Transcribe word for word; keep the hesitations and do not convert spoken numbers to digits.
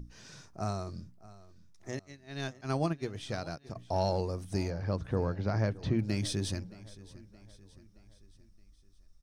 Um, and and, and I, and I want to give a shout out to all of the uh, healthcare workers. I have two nieces and